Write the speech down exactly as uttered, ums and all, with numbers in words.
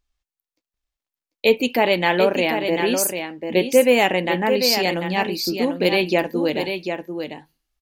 Etikaren alorrean, berriz, betebeharren analisian oinarritu du bere jarduera.